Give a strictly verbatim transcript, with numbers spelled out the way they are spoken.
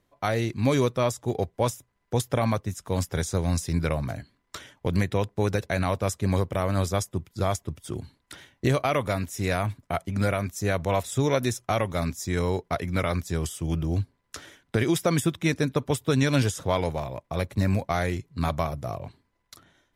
aj moju otázku o post, posttraumatickom stresovom syndróme. Odmietol odpovedať aj na otázky môjho právneho zastup, zástupcu. Jeho arogancia a ignorancia bola v súlade s aroganciou a ignoranciou súdu, ktorý ústami súdkyne tento postoj nielenže schvaľoval, ale k nemu aj nabádal.